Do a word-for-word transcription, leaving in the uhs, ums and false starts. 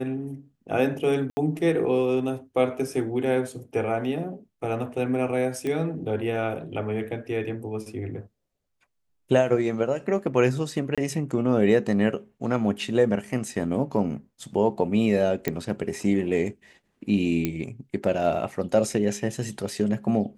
el- adentro del búnker o de una parte segura subterránea para no exponerme a la radiación, lo haría la mayor cantidad de tiempo posible. Claro, y en verdad creo que por eso siempre dicen que uno debería tener una mochila de emergencia, ¿no? Con, supongo, comida que no sea perecible y, y para afrontarse ya sea esas situaciones como